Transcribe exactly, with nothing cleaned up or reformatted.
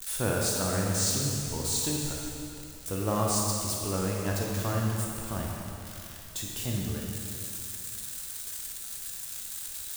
First are in sleep or stupor, the last is blowing at a kind of pipe to kindle it.